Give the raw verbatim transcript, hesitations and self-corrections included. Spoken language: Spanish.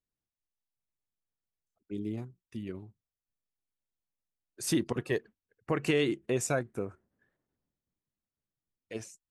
Familia, tío. Sí, porque, porque, exacto. Es,